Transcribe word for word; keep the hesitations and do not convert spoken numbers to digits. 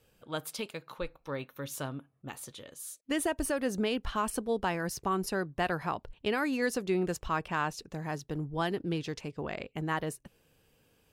Let's take a quick break for some messages. This episode is made possible by our sponsor, BetterHelp. In our years of doing this podcast, there has been one major takeaway, and that is